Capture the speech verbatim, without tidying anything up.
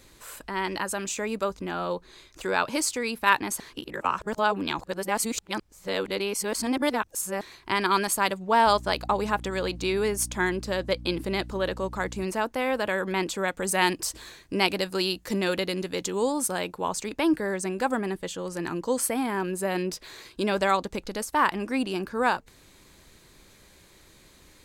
And as I'm sure you both know, throughout history, fatness and on the side of wealth, like all we have to really do is turn to the infinite political cartoons out there that are meant to represent negatively connoted individuals like Wall Street bankers and government officials and Uncle Sam's, and, you know, they're all depicted as fat and greedy and corrupt.